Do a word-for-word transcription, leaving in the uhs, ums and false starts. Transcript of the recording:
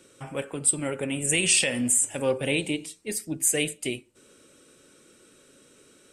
where consumer organizations have operated is food safety.